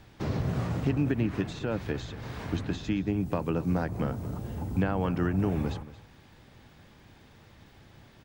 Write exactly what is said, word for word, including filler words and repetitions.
Hidden beneath its surface was the seething bubble of magma, now under enormous